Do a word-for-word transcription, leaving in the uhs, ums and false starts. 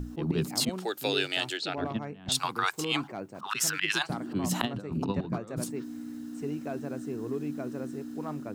with two portfolio managers on our international growth team, Elisa Mason, who's head of global growth,